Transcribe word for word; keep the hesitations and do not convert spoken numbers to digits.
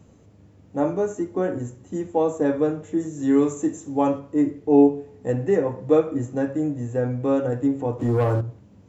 number sequence is T four seven three zero six one eight O and date of birth is nineteen December nineteen forty one